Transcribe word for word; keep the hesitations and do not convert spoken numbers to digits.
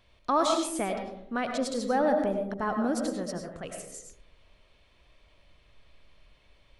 All she said might just as well have been about most of those other places.